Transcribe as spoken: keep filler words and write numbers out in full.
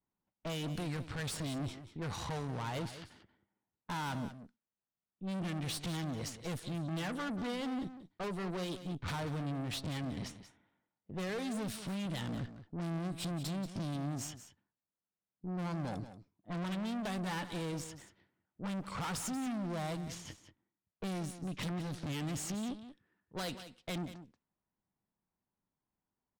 a bigger person your whole life, um, you'd understand this. If you've never been overweight, you probably wouldn't understand this. There is a freedom when you can do things normal. And what I mean by that is when crossing your legs is becomes a fantasy, like, and